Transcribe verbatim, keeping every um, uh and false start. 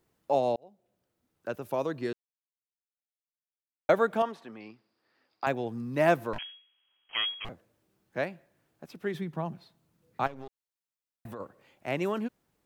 all that the Father gives. Whoever comes to me, I will never. Okay? That's a pretty sweet promise. I will never. Anyone who